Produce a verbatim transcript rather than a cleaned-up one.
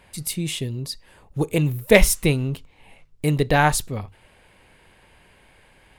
institutions were investing in the diaspora.